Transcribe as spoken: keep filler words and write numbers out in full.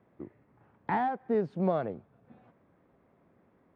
at this money.